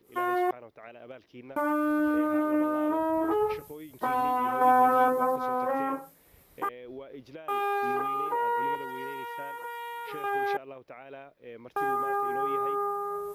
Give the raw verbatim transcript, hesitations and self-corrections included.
ilaahay subxaana wa tacaala abaalkiina ha labalabo shaqooyinkiinii iyo hawlihiinii baad ka soo tagteen waa ijlaal iyo weyneyn aad culimada weyneynaysaan sheekhu insha allahu tacaala martiduu maanta inoo yahay